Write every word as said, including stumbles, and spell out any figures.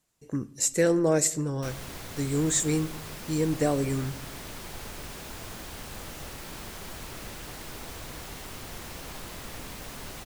Sy sitten stil neistinoar, de jûnswyn hie him deljûn.